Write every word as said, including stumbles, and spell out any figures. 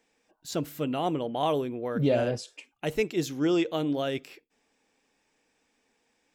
some phenomenal modeling work. Yeah, that that's I think is really unlike